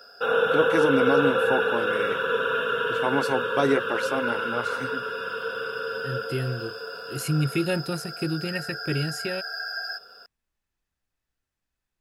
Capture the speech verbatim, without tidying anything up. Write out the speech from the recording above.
Creo que es donde más me enfoco, de el famoso buyer persona, ¿no? Entiendo. ¿Significa entonces que tú tienes experiencia